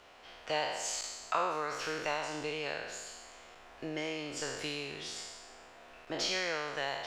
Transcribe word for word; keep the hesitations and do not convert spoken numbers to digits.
That's over three thousand videos, millions of views, material that